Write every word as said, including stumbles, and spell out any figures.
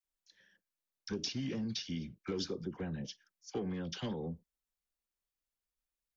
The T N T blows up the granite, forming a tunnel